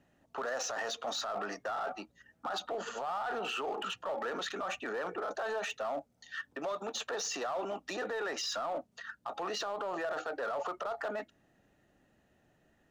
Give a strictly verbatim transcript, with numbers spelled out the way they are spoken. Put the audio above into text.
por essa responsabilidade, mas por vários outros problemas que nós tivemos durante a gestão. De modo muito especial, no dia da eleição, a Polícia Rodoviária Federal foi praticamente